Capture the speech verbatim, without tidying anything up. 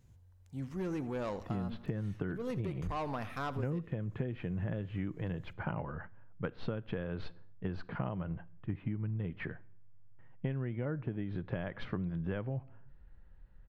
You really will. Um, ten thirteen. The really big problem I have with no it... No temptation has you in its power, but such as is common to human nature. In regard to these attacks from the devil,